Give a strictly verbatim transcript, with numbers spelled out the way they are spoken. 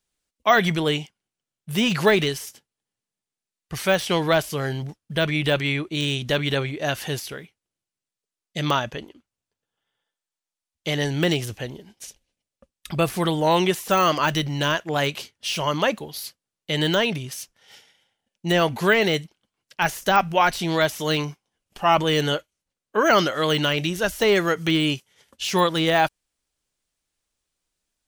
arguably the greatest professional wrestler in W W E, W W F history, in my opinion, and in many's opinions. But for the longest time, I did not like Shawn Michaels in the nineties. Now, granted, I stopped watching wrestling probably in the around the early nineties. I'd say it would be shortly after